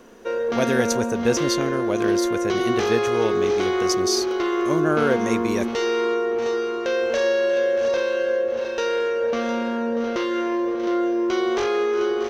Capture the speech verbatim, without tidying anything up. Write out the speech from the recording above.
Whether it's with a business owner, whether it's with an individual, it may be a business owner, it may be a